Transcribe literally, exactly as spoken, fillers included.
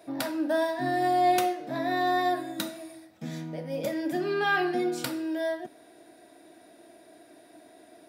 I'm by my lip, baby, in the moment you know.